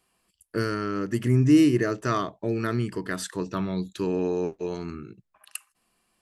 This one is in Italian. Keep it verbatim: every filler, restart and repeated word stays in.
Uhm, dei Green Day in realtà ho un amico che ascolta molto, mhmm